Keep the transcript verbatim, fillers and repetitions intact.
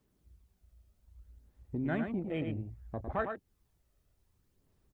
In nineteen eighty, a part